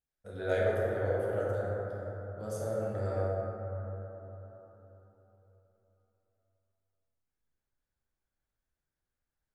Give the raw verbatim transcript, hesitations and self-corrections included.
للعيبة تانية بقى وفرق تانية. مثلا آه،